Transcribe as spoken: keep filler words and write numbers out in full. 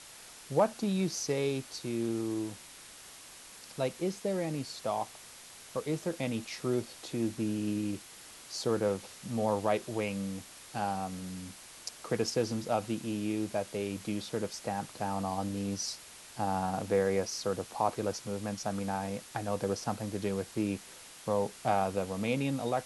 What do you say to, like, is there any stock or is there any truth to the sort of more right-wing um, criticisms of the E U that they do sort of stamp down on these uh, various sort of populist movements? I mean, I, I know there was something to do with the uh, the Romanian elect